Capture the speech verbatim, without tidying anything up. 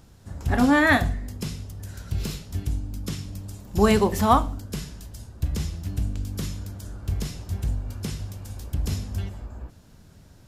아롱아, 뭐해 거기서?